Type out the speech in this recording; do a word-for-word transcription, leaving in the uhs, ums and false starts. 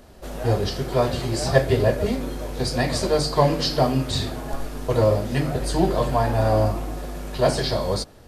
Ja, das Stück weit hieß Happy Lappy. Das nächste, das kommt, stammt oder nimmt Bezug auf meine klassische Ausbildung.